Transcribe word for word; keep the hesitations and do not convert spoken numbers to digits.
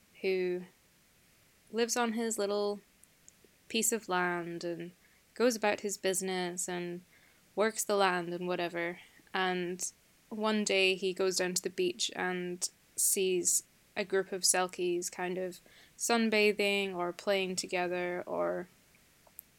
who lives on his little piece of land and goes about his business and works the land and whatever. And one day he goes down to the beach and sees a group of Selkies kind of sunbathing or playing together or